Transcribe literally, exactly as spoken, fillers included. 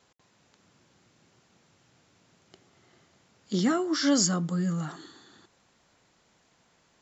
я уже забыла